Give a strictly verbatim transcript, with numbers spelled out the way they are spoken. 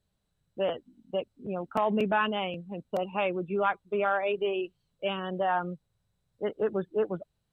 that, that, you know, called me by name and said, "Hey, would you like to be our A D?" And, um, it, it was, it was